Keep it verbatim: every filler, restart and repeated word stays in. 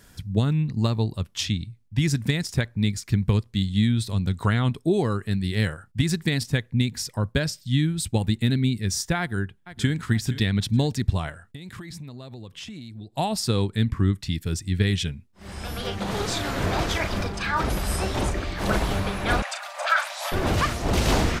one level of chi. These advanced techniques can both be used on the ground or in the air. These advanced techniques are best used while the enemy is staggered to increase the damage multiplier. Increasing the level of chi will also improve Tifa's evasion. They made occasional venture into towns and cities where they've been known to